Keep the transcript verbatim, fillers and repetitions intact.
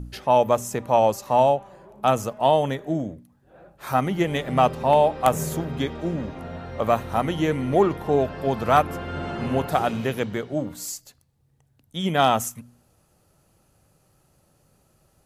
ها و سپاس ها از آن او، همه نعمت ها از سوی او و همه ملک و قدرت متعلق به اوست. این است